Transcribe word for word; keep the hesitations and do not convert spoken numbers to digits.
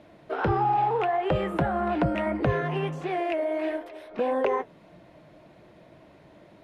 Always on that night shift, but I